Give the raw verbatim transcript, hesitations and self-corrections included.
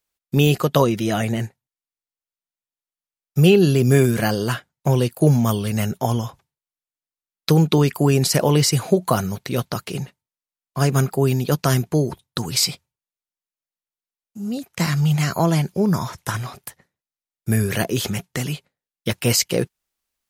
Miikko Toiviainen. Millimyyrällä oli kummallinen olo. Tuntui kuin se olisi hukannut jotakin, aivan kuin jotain puuttuisi. Mitä minä olen unohtanut? Myyrä ihmetteli ja keskeytti.